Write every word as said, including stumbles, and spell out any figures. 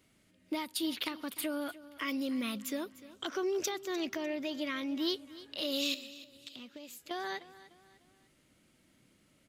Da circa quattro anni e mezzo. Ho cominciato nel coro dei grandi e è questo...